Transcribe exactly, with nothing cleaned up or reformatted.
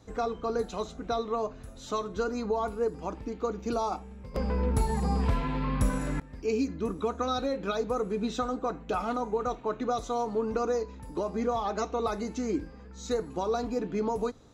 Medical college hospital रो surgery ward रे भर्ती करथिला। एही दुर्घटना रे ड्राइवर विभीषण को डाहाण गोड़ कटिबा सह मुंडरे गभीर आघात लागिछि। से बलांगीर भीमभोई